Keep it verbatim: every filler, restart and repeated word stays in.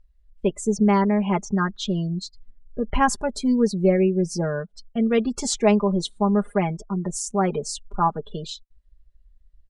Fix's manner had not changed, but Passepartout was very reserved and ready to strangle his former friend on the slightest provocation.